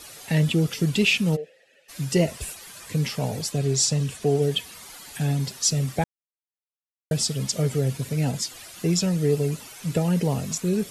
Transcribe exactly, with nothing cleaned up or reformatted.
and your traditional depth controls, that is send forward and send back precedence over everything else. These are really guidelines. They're the